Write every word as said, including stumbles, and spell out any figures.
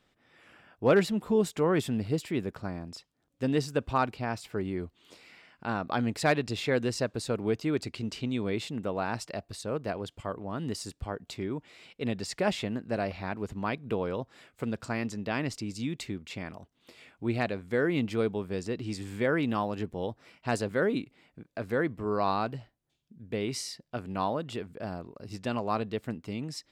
What are some cool stories from the history of the clans? Then this is the podcast for you. Um, I'm excited to share this episode with you. It's a continuation of the last episode. That was part one. This is part two in a discussion that I had with Mike Doyle from the Clans and Dynasties YouTube channel. We had a very enjoyable visit. He's very knowledgeable, has a very a very broad base of knowledge. Uh, he's done a lot of different things.